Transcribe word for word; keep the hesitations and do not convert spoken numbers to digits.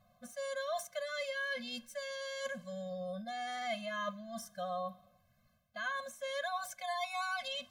z rozkrajali czerwone jabłusko. Tam se rozkrajali